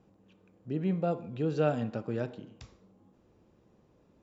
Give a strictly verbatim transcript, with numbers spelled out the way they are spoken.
Bibimbap Gyoza and Takoyaki